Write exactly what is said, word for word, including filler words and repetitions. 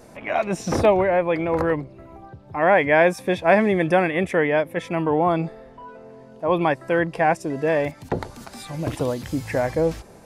Oh my God, this is so weird. I have like no room. All right, guys, fish. I haven't even done an intro yet. Fish number one. That was my third cast of the day. So much to like keep track of.